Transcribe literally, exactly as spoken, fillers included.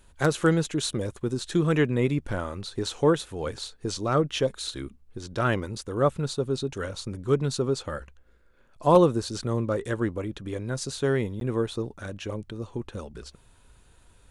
As for Mister Smith, with his two hundred eighty pounds, his hoarse voice, his loud check suit, his diamonds, the roughness of his address, and the goodness of his heart, all of this is known by everybody to be a necessary and universal adjunct of the hotel business.